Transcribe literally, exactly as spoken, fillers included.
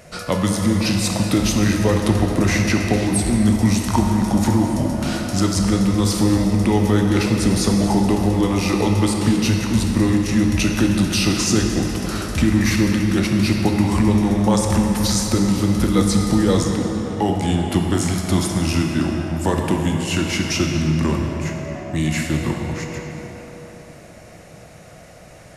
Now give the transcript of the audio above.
Aby zwiększyć skuteczność, warto poprosić o pomoc innych użytkowników ruchu. Ze względu na swoją budowę gaśnicę samochodową należy odbezpieczyć, uzbroić i odczekać do trzech sekund. Kieruj środek gaśniczy pod uchyloną maskę lub w systemie wentylacji pojazdu. Ogień to bezlitosny żywioł. Warto wiedzieć, jak się przed nim bronić. Miej świadomość.